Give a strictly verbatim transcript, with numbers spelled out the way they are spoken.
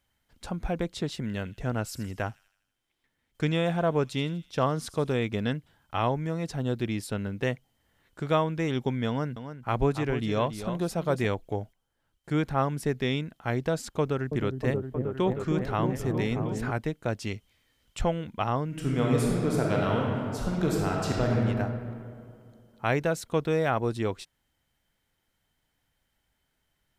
천팔백칠십 년 태어났습니다. 그녀의 할아버지인 존 스커더에게는 아홉 명의 자녀들이 있었는데 그 가운데 일곱 명은 아버지를, 아버지를 이어 선교사가 되었고 그 다음 세대인 아이다 스커더를 비롯해 또 그 다음 세대인 사 대까지 총 사십이 명의 선교사가 나온 선교사 집안입니다. 아이다 스커더의 아버지 역시